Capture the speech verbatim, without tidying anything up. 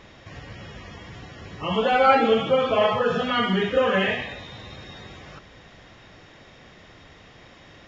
Ahmedabad municipal કોર્પોરેશનના મિત્રોને